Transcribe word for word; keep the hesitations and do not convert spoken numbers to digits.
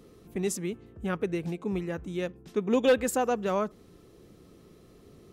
Finish भी यहाँ पे देखने को मिल जाती है। तो ब्लू कलर के साथ आप जावा